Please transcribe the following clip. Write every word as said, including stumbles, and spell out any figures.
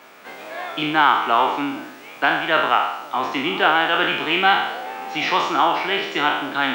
ihm nachlaufen, dann wieder brach. Aus dem Hinterhalt aber die Bremer, sie schossen auch schlecht, sie hatten keinen